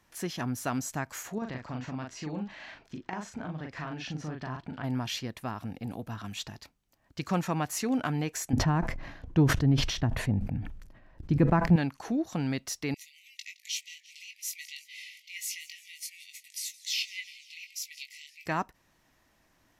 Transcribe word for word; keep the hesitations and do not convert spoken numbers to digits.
sich am Samstag vor der Konfirmation die ersten amerikanischen Soldaten einmarschiert waren in Oberramstadt. Die Konfirmation am nächsten Tag durfte nicht stattfinden. Die gebackenen Kuchen mit den abgesperrten Lebensmitteln, die es ja damals nur auf Bezugsscheinen und Lebensmittelkarten gab,